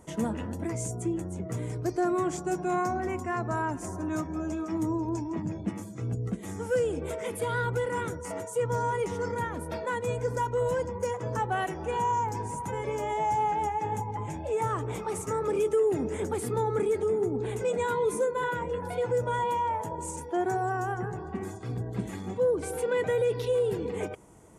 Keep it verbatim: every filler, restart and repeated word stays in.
Шла, простите, потому что только вас люблю. Вы хотя бы раз, всего лишь раз, на миг забудьте об оркестре. Я в восьмом ряду, в восьмом ряду, меня узнаете вы, маэстро. Пусть мы далеки.